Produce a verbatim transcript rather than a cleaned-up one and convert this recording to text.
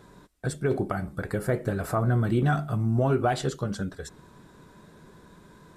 És preocupant perquè afecta la fauna marina en molt baixes concentracions.